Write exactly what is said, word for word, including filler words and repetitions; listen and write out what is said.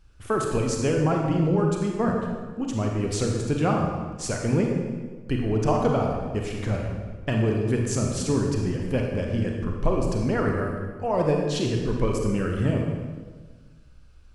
First place, there might be more to be learned, which might be of service to John. Secondly, people would talk about it if she could, and would invent some story to the effect that he had proposed to marry her, or that she had proposed to marry him.